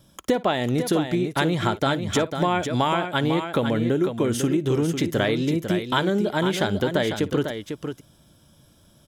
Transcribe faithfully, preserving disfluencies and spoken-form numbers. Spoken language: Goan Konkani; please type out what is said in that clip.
उक्त्या पांयांनी चलपी आनी हातांत जपमाळ माळ आनी एक कमंडलू कळसुली धरून चित्रायिल्ली ती आनंद आनी शांततायेचें प्रतीक.